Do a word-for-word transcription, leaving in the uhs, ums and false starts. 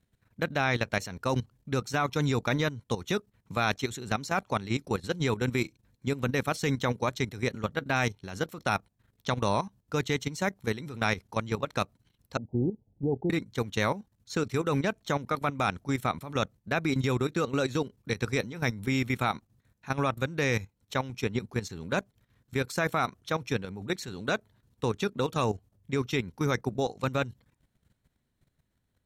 Đất đai là tài sản công, được giao cho nhiều cá nhân, tổ chức và chịu sự giám sát quản lý của rất nhiều đơn vị. Những vấn đề phát sinh trong quá trình thực hiện luật đất đai là rất phức tạp. Trong đó, cơ chế chính sách về lĩnh vực này còn nhiều bất cập, thậm chí nhiều quy định chồng chéo, sự thiếu đồng nhất trong các văn bản quy phạm pháp luật đã bị nhiều đối tượng lợi dụng để thực hiện những hành vi vi phạm. Hàng loạt vấn đề trong chuyển nhượng quyền sử dụng đất, việc sai phạm trong chuyển đổi mục đích sử dụng đất, tổ chức đấu thầu, điều chỉnh quy hoạch cục bộ, vân vân